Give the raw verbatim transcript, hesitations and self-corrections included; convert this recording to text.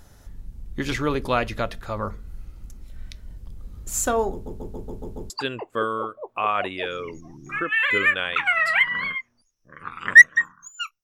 you're just really glad you got to cover. So, for audio, Kryptonite.